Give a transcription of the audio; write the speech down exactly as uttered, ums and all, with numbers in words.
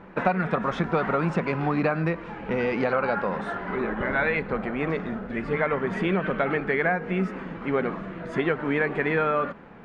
Está en nuestro proyecto de provincia, que es muy grande eh, y alberga a todos. Voy a aclarar esto, que viene, le llega a los vecinos totalmente gratis, y bueno, si ellos que hubieran querido